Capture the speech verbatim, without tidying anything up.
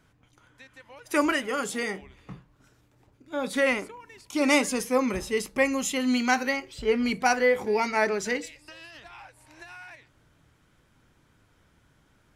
Este hombre yo sé. No sé. ¿Quién es este hombre? Si es Pengu, si es mi madre, si es mi padre jugando a R seis.